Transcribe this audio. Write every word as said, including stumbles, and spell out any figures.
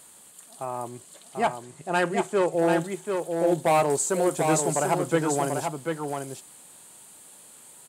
Um, yeah, um, and I refill yeah. old, and I refill old, old bottles similar old to bottles, this one, but I have a bigger one. one I have a bigger one in the.